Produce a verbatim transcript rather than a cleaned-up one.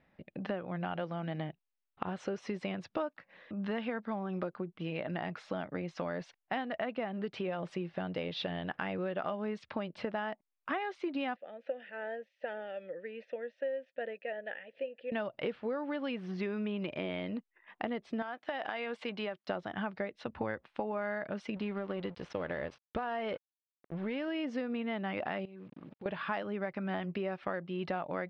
that we're not alone in it. Also, Suzanne's book, the Hair Pulling book, would be an excellent resource. And again, the T L C Foundation, I would always point to that. I O C D F also has some resources, but again, I think, you know, if we're really zooming in, and it's not that I O C D F doesn't have great support for O C D-related disorders, but really zooming in, I, I would highly recommend B F R B dot org.